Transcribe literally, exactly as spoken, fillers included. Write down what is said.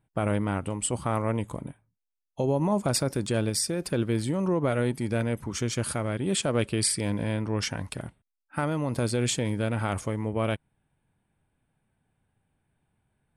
برای مردم سخنرانی کنه. اوباما وسط جلسه تلویزیون رو برای دیدن پوشش خبری شبکه سی ان ان روشن کرد. همه منتظر شنیدن حرفای مبارک